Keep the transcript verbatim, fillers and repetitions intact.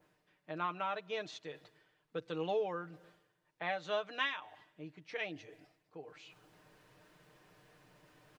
and I'm not against it. But the Lord, as of now, He could change it, of course.